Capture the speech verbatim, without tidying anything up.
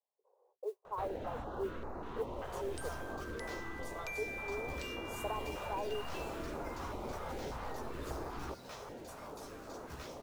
It's tired, like, it's, it's music. It's new, but I'm excited.